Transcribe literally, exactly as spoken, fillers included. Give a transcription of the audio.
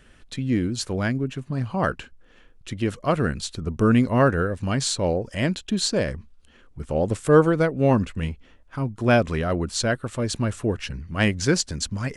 to use the language of my heart, to give utterance to the burning ardor of my soul, and to say, with all the fervor that warmed me, how gladly I would sacrifice my fortune, my existence, my